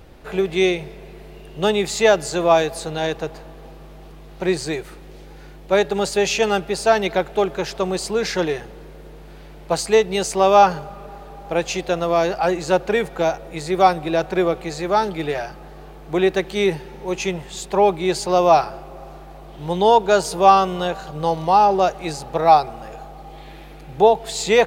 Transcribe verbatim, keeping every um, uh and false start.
людей, но не все отзываются на этот призыв. Поэтому в Священном Писании, как только что мы слышали, последние слова прочитанного из отрывка, из Евангелия, отрывок из Евангелия, были такие очень строгие слова. «Много званных, но мало избранных». Бог всех